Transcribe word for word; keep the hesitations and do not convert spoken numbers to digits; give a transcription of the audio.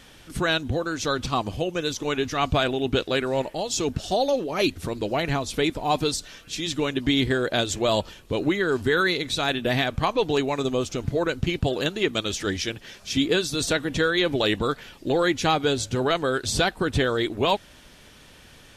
Friend Porter Star Tom Homan is going to drop by a little bit later on. Also, Paula White from the White House Faith Office. She's going to be here as well. But we are very excited to have probably one of the most important people in the administration. She is the Secretary of Labor, Lori Chavez DeRemer. Secretary, welcome.